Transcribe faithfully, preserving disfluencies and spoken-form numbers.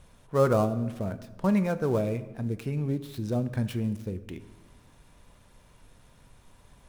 rode on in front, pointing out the way, and the king reached his own country in safety.